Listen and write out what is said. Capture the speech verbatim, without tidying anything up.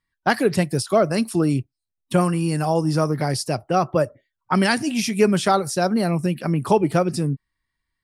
that could have tanked this card. Thankfully, Tony and all these other guys stepped up. But I mean, I think you should give him a shot at seventy. I don't think, I mean, Colby Covington